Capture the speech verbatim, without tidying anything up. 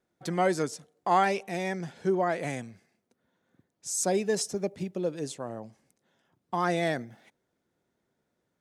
To Moses, I am who I am. Say this to the people of Israel. I am